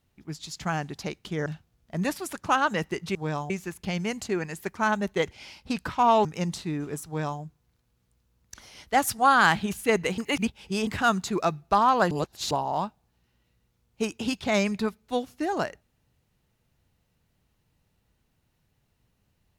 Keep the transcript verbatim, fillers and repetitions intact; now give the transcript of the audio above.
He was just trying to take care. And this was the climate that Jesus came into, and it's the climate that he called him into as well. That's why he said that he didn't come to abolish law. He, he came to fulfill it.